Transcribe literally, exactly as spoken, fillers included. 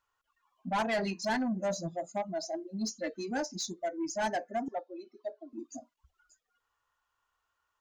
Va realitzar nombroses reformes administratives i supervisà de prop la política pública.